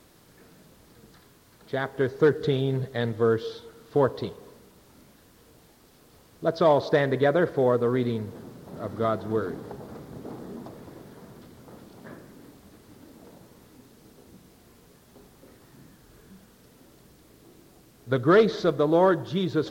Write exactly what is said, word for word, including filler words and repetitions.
chapter thirteen and verse fourteen. Let's all stand together for the reading of God's Word. The grace of the Lord Jesus